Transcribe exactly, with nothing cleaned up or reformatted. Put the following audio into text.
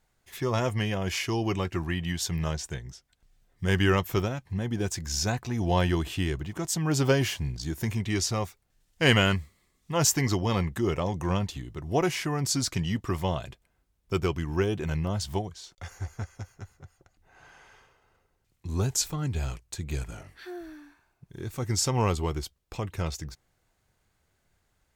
If you'll have me, I sure would like to read you some nice things. Maybe you're up for that. Maybe that's exactly why you're here, but you've got some reservations. You're thinking to yourself, hey man, nice things are well and good, I'll grant you, but what assurances can you provide that they'll be read in a nice voice? Let's find out together. If I can summarize why this podcast exists.